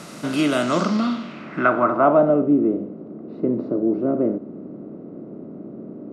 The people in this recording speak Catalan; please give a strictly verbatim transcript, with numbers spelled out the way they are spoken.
L'anguila enorme la guardava en el viver, sense gosar vendre.